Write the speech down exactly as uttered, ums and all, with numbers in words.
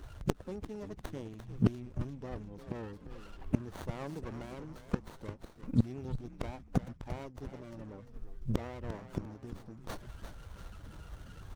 The clinking of a key being undone was heard, and the sound of a man's footsteps, mingled with that and pads of an animal, died off in the distance.